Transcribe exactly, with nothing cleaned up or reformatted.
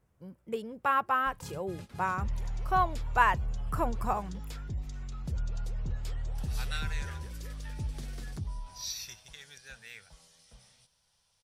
零八八九五八空八空空。